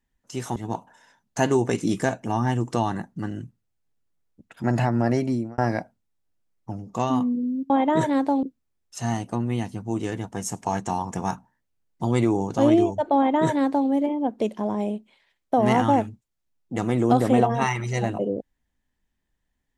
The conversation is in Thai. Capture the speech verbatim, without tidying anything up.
ที่เขาจะบอกถ้าดูไปอีกก็ร้องไห้ทุกตอนอ่ะมันมันทำมาได้ดีมากอ่ะผมก็ อืมปอยได้นะตรง ใช่ก็ไม่อยากจะพูดเยอะเดี๋ยวไปสปอยตองแต่ว่าต้องไปดูต้องเฮ้ยไปดู สปอยได้นะตรงไม่ได้แบบติดอะไรแต่ ไม่เอาเดี๋ยวว่าแบบเดี๋ยวไม่ลุ้นเดี๋ยวไม่ร้องโอเคได้ไห้ไม่ใช่อะไรหรอกลองไปดู